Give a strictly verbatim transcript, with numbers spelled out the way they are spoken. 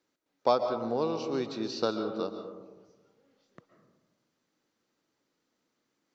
Папин, можешь выйти из салюта?